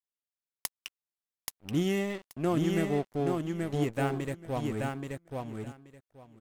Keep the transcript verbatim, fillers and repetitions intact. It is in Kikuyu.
niĩ no nyume gũkũ thiĩ thamĩre kwa mweri